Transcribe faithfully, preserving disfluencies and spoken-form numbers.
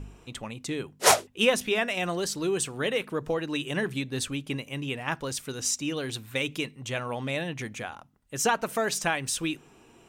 twenty twenty-two. E S P N analyst Louis Riddick reportedly interviewed this week in Indianapolis for the Steelers' vacant general manager job. It's not the first time Sweet